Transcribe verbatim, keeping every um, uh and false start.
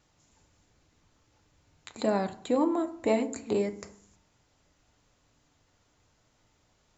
для артема пять лет